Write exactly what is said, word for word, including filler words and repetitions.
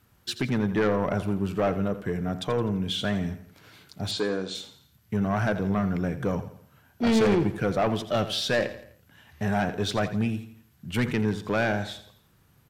Speaking to Daryl as we was driving up here, and I told him this saying, I says, you know, I had to learn to let go. I mm. said, because I was upset, and I, it's like me drinking this glass